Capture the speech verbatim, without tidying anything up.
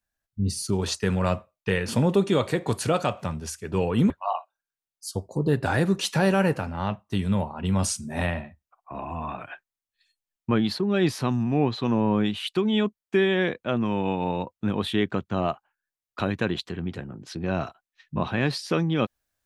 日数をしてもらって、その時は結構辛かったんですけど、今はそこでだいぶ鍛えられたなっていうのはありますね。はい。まあ、磯貝さんもその人によってあの、ね、教え方変えたりしてるみたいなんですが、まあ、林さんには